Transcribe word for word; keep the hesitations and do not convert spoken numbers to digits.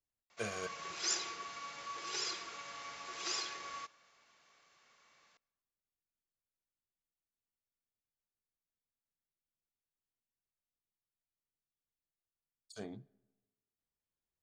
Uh, sim.